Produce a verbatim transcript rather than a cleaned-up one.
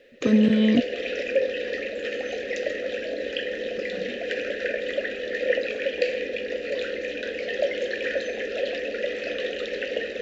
当に。